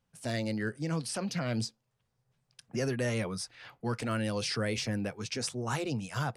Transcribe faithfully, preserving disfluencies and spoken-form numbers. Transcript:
thing. And you're, you know, sometimes the other day I was working on an illustration that was just lighting me up.